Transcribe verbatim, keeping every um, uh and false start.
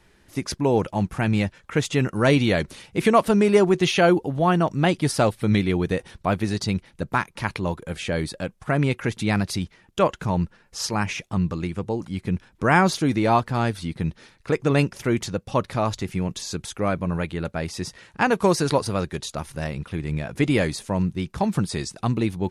Explored on Premier Christian Radio. If you're not familiar with the show, why not make yourself familiar with it by visiting the back catalogue of shows at premierchristianity.com slash unbelievable. You can browse through the archives, you can click the link through to the podcast if you want to subscribe on a regular basis, and of course there's lots of other good stuff there, including uh, videos from the conferences, the Unbelievable